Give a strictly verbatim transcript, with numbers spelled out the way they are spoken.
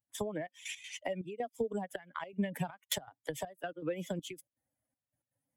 Zone. Ähm, jeder Vogel hat seinen eigenen Charakter. Das heißt also, wenn ich so ein Chief